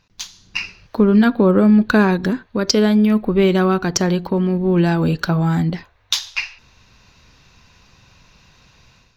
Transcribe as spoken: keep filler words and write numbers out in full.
Ku lunaku olw'omukaaga watera nnyo okubeerawo akatale k'omubuulaawo e Kawanda.